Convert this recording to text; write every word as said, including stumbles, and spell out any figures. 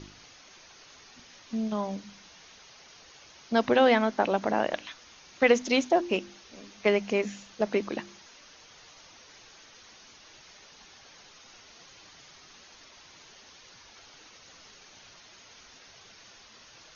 No, no, pero voy a anotarla para verla. ¿Pero es triste o qué? ¿Qué ¿De qué es la película?